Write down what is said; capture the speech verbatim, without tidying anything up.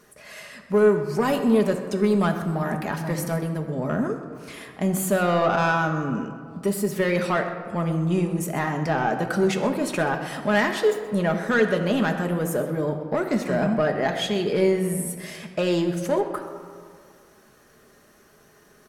We're right near the three-month mark after starting the war. And so um, this is very heartwarming news. And uh, the Kalush Orchestra, when I actually you know, heard the name, I thought it was a real orchestra, mm-hmm. but it actually is a folk